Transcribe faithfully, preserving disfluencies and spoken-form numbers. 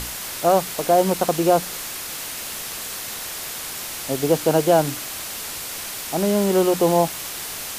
Oh, pagkain mo sa kabigas. May bigas ka na dyan. Ano yung niluluto mo?